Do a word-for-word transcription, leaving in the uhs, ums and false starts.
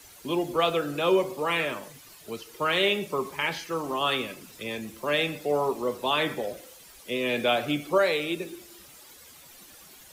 Little brother Noah Brown was praying for Pastor Ryan and praying for revival. And uh, he prayed